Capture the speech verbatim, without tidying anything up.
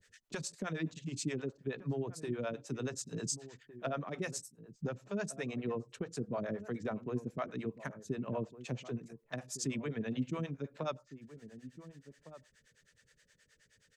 just to kind of introduce you a little bit more to uh, to the listeners, um, I guess the first thing in your Twitter bio, for example, is the fact that you're captain of Chester F C Women, and you joined the club.